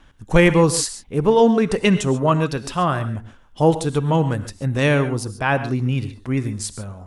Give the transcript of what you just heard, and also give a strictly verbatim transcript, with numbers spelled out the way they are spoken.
The Quabos, able only to enter one at a time, halted a moment, and there was a badly needed breathing spell.